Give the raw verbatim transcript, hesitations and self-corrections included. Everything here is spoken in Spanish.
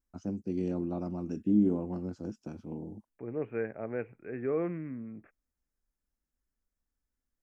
a gente que hablara mal de ti o alguna cosa de estas? O... Pues no sé, a ver, eh, yo mm,